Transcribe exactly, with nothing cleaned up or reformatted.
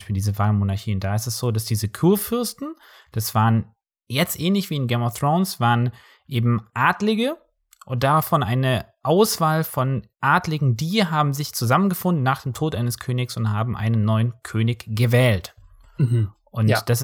für diese Wahlmonarchie. Und da ist es so, dass diese Kurfürsten, das waren jetzt ähnlich wie in Game of Thrones, waren eben Adlige und davon eine Auswahl von Adligen, die haben sich zusammengefunden nach dem Tod eines Königs und haben einen neuen König gewählt. Mhm. Und ja. das